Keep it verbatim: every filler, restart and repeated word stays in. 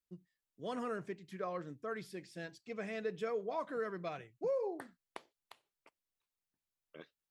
one hundred fifty-two dollars and thirty-six cents. Give a hand to Joe Walker, everybody. Woo!